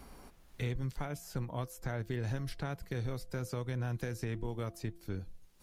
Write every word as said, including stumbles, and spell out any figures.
Ebenfalls zum Ortsteil Wilhelmstadt gehört der sogenannte Seeburger Zipfel.